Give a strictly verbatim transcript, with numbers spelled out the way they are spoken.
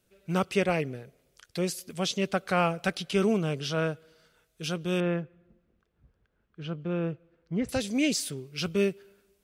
napierajmy. To jest właśnie taka, taki kierunek, że żeby, żeby nie stać w miejscu, żeby